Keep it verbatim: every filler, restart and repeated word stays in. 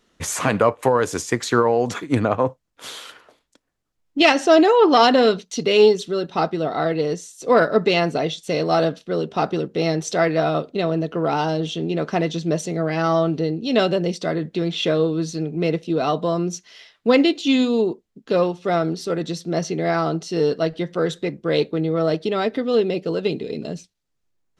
signed up for as a six-year-old, you know? Yeah, so I know a lot of today's really popular artists, or or bands, I should say, a lot of really popular bands started out, you know, in the garage and, you know, kind of just messing around. And, you know, then they started doing shows and made a few albums. When did you go from sort of just messing around to like your first big break when you were like, you know, I could really make a living doing this?